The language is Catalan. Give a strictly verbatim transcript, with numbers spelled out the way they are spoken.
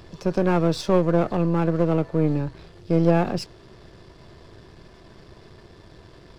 Tot anava sobre el marbre de la cuina i allà es